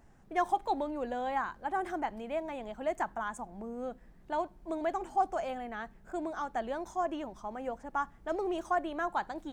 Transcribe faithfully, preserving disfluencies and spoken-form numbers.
ยังคบกับมึงอยู่เลยอ่ะแล้วทำแบบนี้ได้ยังไงอย่างไงเขาเรียกจับปลาสองมือแล้วมึงไม่ต้องโทษตัวเองเลยนะคือมึงเอาแต่เรื่องข้อดีของเขามายกใช่ปะแล้วมึงมีข้อดีมากกว่าตั้งกี่